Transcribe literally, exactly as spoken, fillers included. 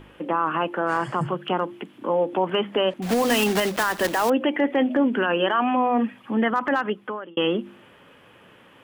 Da, hai că asta a fost chiar o, o poveste bună inventată, dar uite că se întâmplă. Eram undeva pe la Victoriei